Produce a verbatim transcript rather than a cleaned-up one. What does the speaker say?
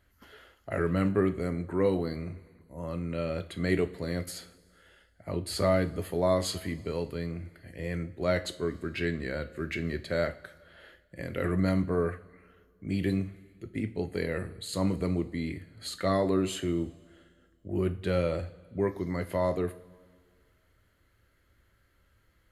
I remember them growing on uh, tomato plants outside the Philosophy Building in Blacksburg, Virginia, at Virginia Tech. And I remember meeting the people there. Some of them would be scholars who would uh, work with my father